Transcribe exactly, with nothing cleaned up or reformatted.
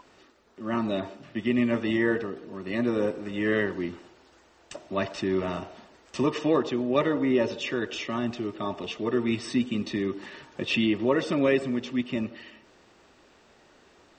around the beginning of the year or the end of the, the year, we like to uh, to look forward to what are we as a church trying to accomplish? What are we seeking to achieve? What are some ways in which we can